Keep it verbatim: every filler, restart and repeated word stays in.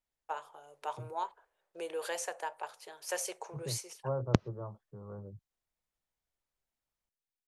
par, heu, par OK. mois, mais le reste, ça t'appartient. Ça, c'est cool OK. aussi ça. Ouais, ça c'est bien parce que ouais, ouais.